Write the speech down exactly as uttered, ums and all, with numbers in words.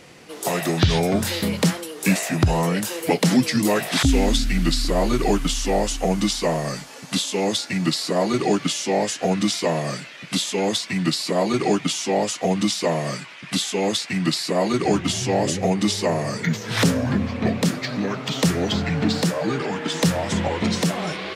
I don't know if you mind, but would you like the sauce in the salad or the sauce on the side? The sauce in the salad or the sauce on the side? The sauce in the salad or the sauce on the side? The sauce in the salad or the sauce on the side? If you mind, but would you like the sauce in the salad or the sauce on the side?